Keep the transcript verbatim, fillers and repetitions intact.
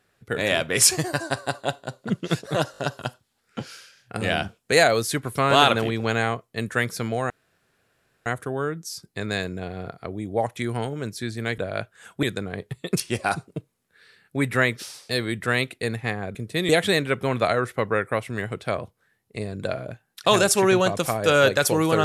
Yeah, basically. um, yeah. But yeah, it was super fun. And then people. we went out and drank some more afterwards. And then uh, we walked you home, and Susie and I, uh, we did the night. Yeah. We drank, we drank and had continued. We actually ended up going to the Irish pub right across from your hotel. And uh, oh, that's where we went. The, the like that's where we went.